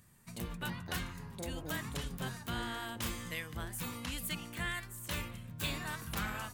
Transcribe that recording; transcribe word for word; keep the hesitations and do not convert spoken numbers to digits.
There was a music concert in a far-off